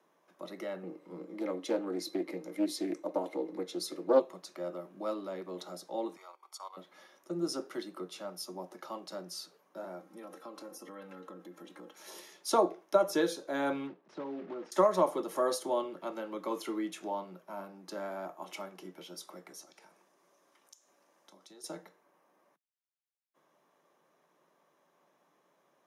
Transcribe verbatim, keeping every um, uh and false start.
But again, you know, generally speaking, if you see a bottle which is sort of well put together, well labelled, has all of the elements on it, then there's a pretty good chance of what the contents, uh, you know, the contents that are in there are going to be pretty good. So that's it. Um, so we'll start off with the first one, and then we'll go through each one, and uh, I'll try and keep it as quick as I can. Talk to you in a sec.